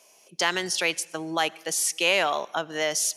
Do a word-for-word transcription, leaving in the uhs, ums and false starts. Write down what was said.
demonstrates the like the scale of this